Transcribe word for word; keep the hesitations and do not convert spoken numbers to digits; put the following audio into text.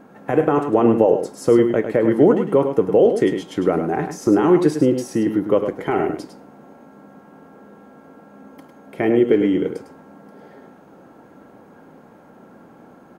at about one volt. So we've, okay, we've already got the voltage to run that, so now we just need to see if we've got the current. Can you believe it?